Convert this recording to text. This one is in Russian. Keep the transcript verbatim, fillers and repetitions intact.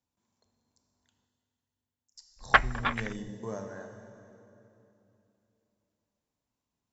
Хуйня ебаная.